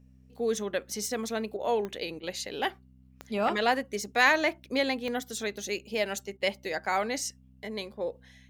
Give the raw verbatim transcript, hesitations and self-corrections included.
ikuisuuden, siis semmoisella niinku Old Englishillä. Joo. Ja me laitettiin se päälle. Mielenkiinnosta se oli tosi hienosti tehty ja kaunis. Niin kuin,